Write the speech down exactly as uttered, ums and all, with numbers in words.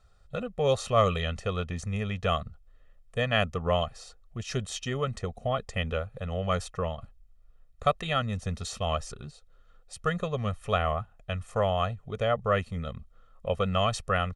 Let it boil slowly until it is nearly done. Then add the rice, which should stew until quite tender and almost dry. Cut the onions into slices, sprinkle them with flour and fry, without breaking them, of a nice brown